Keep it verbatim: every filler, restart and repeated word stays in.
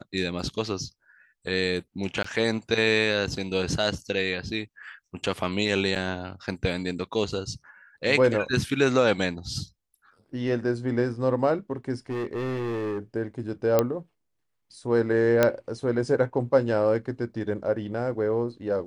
y demás cosas. Eh, mucha gente haciendo desastre y así, mucha familia, gente vendiendo cosas. Eh, que el Bueno, desfile es lo de menos. y el desfile es normal porque es que eh, del que yo te hablo suele, a- suele ser acompañado de que te tiren harina, huevos y agua.